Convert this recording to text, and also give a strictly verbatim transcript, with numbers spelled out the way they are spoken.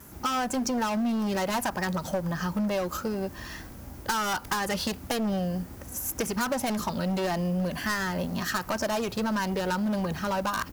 เออจริงๆแล้วมีรายได้จากประกันสังคมนะคะคุณเบลคือเอ่ออาจจะคิดเป็น เจ็ดสิบห้าเปอร์เซ็นต์ ของเงินเดือน หนึ่งหมื่นห้าพัน อะไรอย่างเงี้ยค่ะก็จะได้อยู่ที่ประมาณเดือนละ หนึ่งพันห้าร้อย บาท